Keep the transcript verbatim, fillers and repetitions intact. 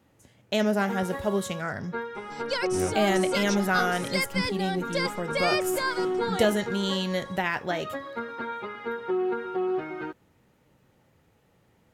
Amazon has a publishing arm, and Amazon is competing with you for the books. Doesn't mean that, like,